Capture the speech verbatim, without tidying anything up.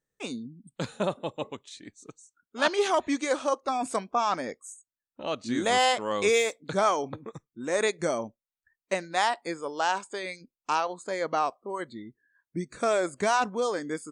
Oh, Jesus. Let me help you get hooked on some phonics. Oh, Jesus. Let gross. it go. Let it go. And that is the last thing I will say about Thorgy. Because God willing, this is